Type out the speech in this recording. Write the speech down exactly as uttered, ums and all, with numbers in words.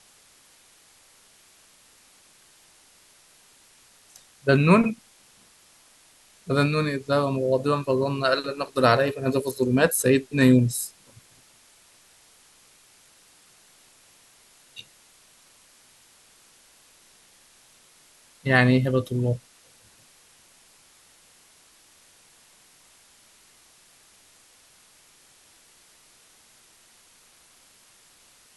ذنون. ذنون إذ ذهب مغاضبا فظن أن لن نقدر عليه فنادى في الظلمات سيدنا يونس. يعني إيه هبة الله؟